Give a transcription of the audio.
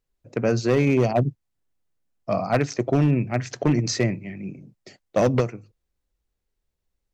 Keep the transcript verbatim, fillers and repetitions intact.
تبقى ازاي عارف، آه، عارف تكون عارف تكون انسان يعني، تقدر.